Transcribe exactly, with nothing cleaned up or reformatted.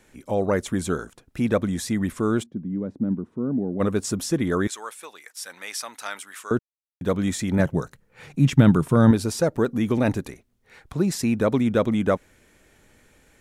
All rights reserved. P W C refers to the U S member firm or one of its subsidiaries or affiliates and may sometimes refer to the P W C network. Each member firm is a separate legal entity. Please see w w w